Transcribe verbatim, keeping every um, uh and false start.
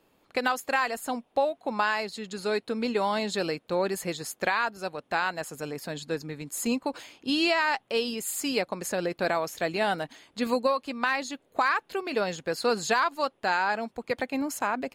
Porque na Austrália são pouco mais de dezoito milhões de eleitores registrados a votar nessas eleições de dois mil e vinte e cinco e a A E C, a Comissão Eleitoral Australiana, divulgou que mais de quatro milhões de pessoas já votaram, porque, para quem não sabe,